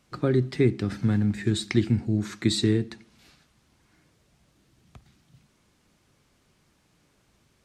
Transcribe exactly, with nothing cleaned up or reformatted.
Qualität auf meinem fürstlichen Hof gesät.